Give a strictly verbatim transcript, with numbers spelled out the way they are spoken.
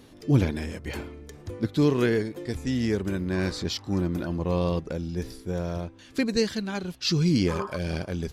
والعناية بها. دكتور، كثير من الناس يشكون من أمراض اللثة. في البداية خلينا نعرف شو هي اللثة.